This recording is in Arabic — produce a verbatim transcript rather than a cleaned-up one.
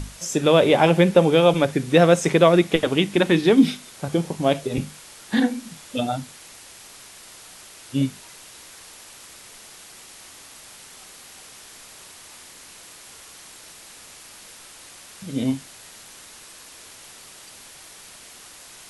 بس اللي هو ايه، عارف انت مجرد ما تديها بس كده عقد الكبريت كده في الجيم هتنفخ معاك تاني. ف- مم. مم.